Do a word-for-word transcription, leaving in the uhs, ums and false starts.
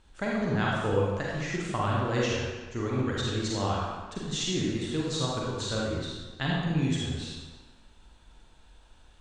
Franklin now thought that he should find leisure during the rest of his life to pursue his philosophical studies and amusements.